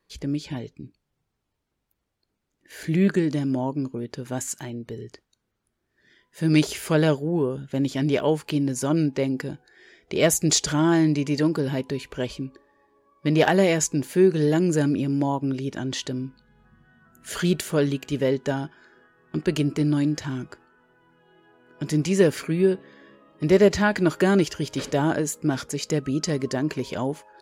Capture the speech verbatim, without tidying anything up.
möchte mich halten. Flügel der Morgenröte, was ein Bild. Für mich voller Ruhe, wenn ich an die aufgehende Sonne denke, die ersten Strahlen, die die Dunkelheit durchbrechen, wenn die allerersten Vögel langsam ihr Morgenlied anstimmen. Friedvoll liegt die Welt da und beginnt den neuen Tag. Und in dieser Frühe, in der der Tag noch gar nicht richtig da ist, macht sich der Beter gedanklich auf